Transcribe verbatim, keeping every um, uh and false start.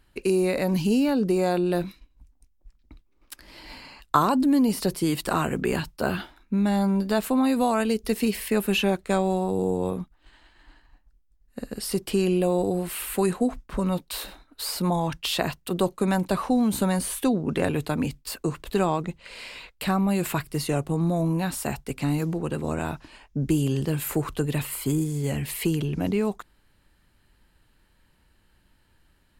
är en hel del administrativt arbete. Men där får man ju vara lite fiffig och försöka och se till och få ihop på något smart sätt. Och dokumentation som en stor del av mitt uppdrag kan man ju faktiskt göra på många sätt. Det kan ju både vara bilder, fotografier, filmer. Det är också